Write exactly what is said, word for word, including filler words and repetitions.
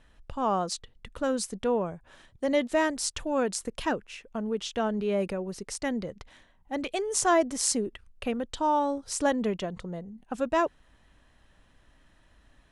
paused to close the door, then advanced towards the couch on which Don Diego was extended, and inside the suit came a tall, slender gentleman of about